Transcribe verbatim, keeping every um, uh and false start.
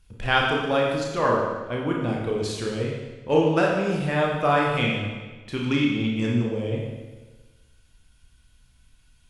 The path of life is dark, I would not go astray. O let me have thy hand to lead me in the way.